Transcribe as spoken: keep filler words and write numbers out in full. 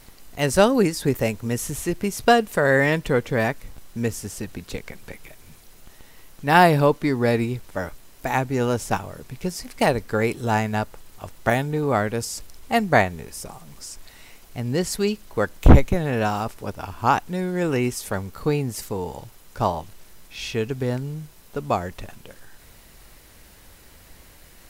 As always, we thank Mississippi Spud for our intro track, Mississippi Chicken Pickin'. Now I hope you're ready for a fabulous hour, because we've got a great lineup of brand new artists and brand new songs. And this week we're kicking it off with a hot new release from Queen's Fool called Shoulda Been the Bartender.